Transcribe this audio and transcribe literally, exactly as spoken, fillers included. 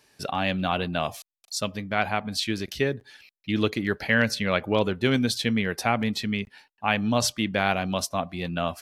I am not enough. Something bad happens to you as a kid. You look at your parents and you're like, well, they're doing this to me or it's happening to me. I must be bad. I must not be enough.